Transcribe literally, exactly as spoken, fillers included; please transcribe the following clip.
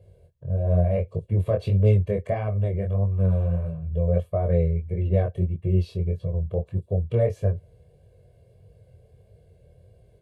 eh, ecco, più facilmente carne che non eh, dover fare grigliate di pesce che sono un po' più complesse.